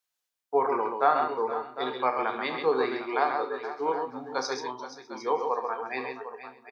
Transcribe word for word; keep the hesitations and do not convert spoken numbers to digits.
Por lo tanto, el Parlamento de Irlanda del Sur nunca se constituyó formalmente.